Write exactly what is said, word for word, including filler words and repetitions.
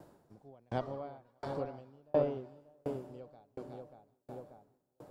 สมควรนะครับเพราะว่าทัวร์นาเมนต์นี้ได้มีโอกาสมีโอกาสมีโอกาส